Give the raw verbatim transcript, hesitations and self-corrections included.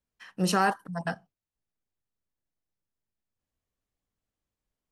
مش عارفة.